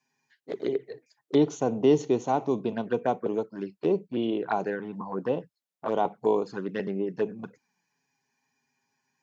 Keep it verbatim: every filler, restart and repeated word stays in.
ए, ए, एक संदेश के साथ वो विनम्रता पूर्वक लिखते कि आदरणीय महोदय और आपको सविनय निवेदन।